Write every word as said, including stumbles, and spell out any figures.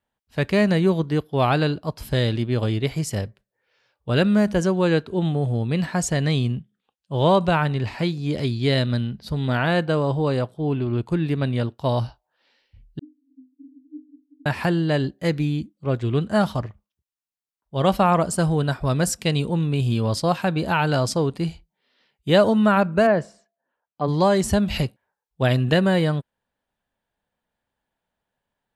فكان يغدق على الأطفال بغير حساب. ولما تزوجت أمه من حسنين غاب عن الحي أياما، ثم عاد وهو يقول لكل من يلقاه: محل الأب رجل آخر. ورفع رأسه نحو مسكن أمه وصاح بأعلى صوته: يا أم عباس، الله يسامحك. وعندما ينقل